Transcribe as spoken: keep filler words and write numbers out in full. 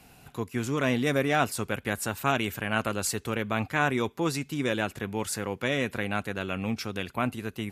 Con chiusura in lieve rialzo per Piazza Affari, frenata dal settore bancario, positive le altre borse europee trainate dall'annuncio del quantitative